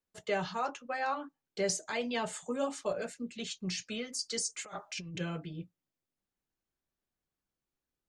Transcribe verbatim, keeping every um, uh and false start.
der Hardware des ein Jahr früher veröffentlichten Spiels Destruction Derby.